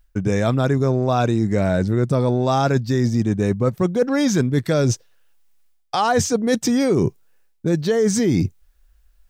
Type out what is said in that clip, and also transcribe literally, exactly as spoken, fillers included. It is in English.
today. I'm not even going to lie to you guys. We're going to talk a lot of Jay-Z today, but for good reason, because I submit to you that Jay-Z